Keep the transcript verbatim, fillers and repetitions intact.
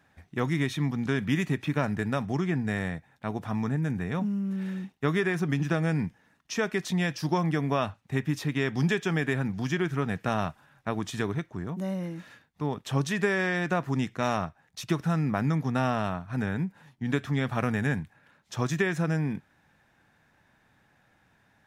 여기 계신 분들 미리 대피가 안 됐나 모르겠네라고 반문했는데요. 음. 여기에 대해서 민주당은 취약계층의 주거 환경과 대피 체계의 문제점에 대한 무지를 드러냈다라고 지적을 했고요. 네. 또 저지대다 보니까 직격탄 맞는구나 하는 윤 대통령의 발언에는 저지대에 사는